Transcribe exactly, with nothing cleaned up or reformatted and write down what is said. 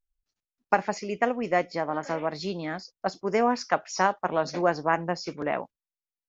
Per facilitar el buidatge de les albergínies, les podeu escapçar per les dues bandes si voleu.